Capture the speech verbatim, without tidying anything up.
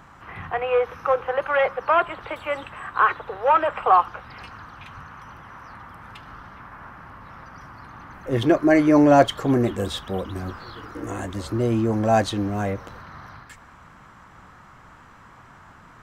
And he is going to liberate the Borges pigeons at one o'clock. There's not many young lads coming into the sport now. Nah, there's no young lads in Ryhope.